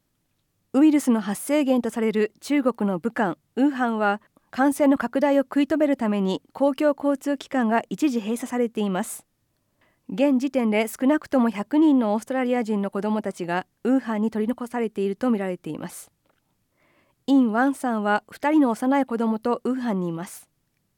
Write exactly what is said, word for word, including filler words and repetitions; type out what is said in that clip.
ウイルスの発生源とされる中国の武漢、ウーハンは感染の拡大を食い止めるために公共交通機関が一時閉鎖されています。現時点で少なくともひゃくにんのオーストラリア人の子どもたちがウーハンに取り残されているとみられています。イン・ワンさんはふたりの幼い子どもとウーハンにいます。